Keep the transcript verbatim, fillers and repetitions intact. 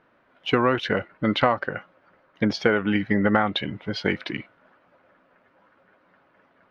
Jorota and Tarka, instead of leaving the mountain for safety.